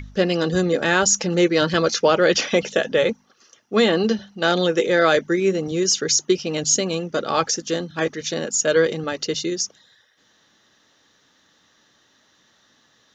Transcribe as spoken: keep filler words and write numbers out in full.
depending on whom you ask, and maybe on how much water I drank that day. Wind, not only the air I breathe and use for speaking and singing, but oxygen, hydrogen, et cetera in my tissues.